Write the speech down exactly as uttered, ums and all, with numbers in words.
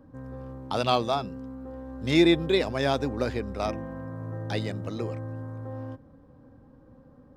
அதனால்தான் நீரின்றி அமையாது உலகென்றார் ஐயன் வள்ளுவர்.